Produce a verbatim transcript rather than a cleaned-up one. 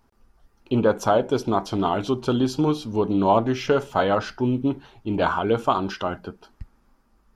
In der Zeit des Nationalsozialismus wurden nordische Feierstunden in der Halle veranstaltet.